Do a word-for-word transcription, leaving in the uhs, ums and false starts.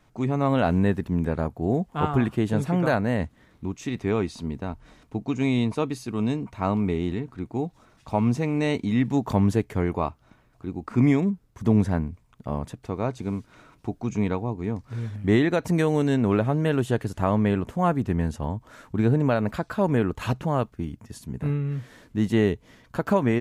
복구 현황을 안내드립니다라고 아, 어플리케이션 그러니까. 상단에 노출이 되어 있습니다. 복구 중인 서비스로는 다음 메일, 그리고 검색 내 일부 검색 결과, 그리고 금융, 부동산 어, 챕터가 지금 복구 중이라고 하고요. 네네. 메일 같은 경우는 원래 한 메일로 시작해서 다음 메일로 통합이 되면서 우리가 흔히 말하는 카카오 메일로 다 통합이 됐습니다. 음. 근데 이제 카카오 메일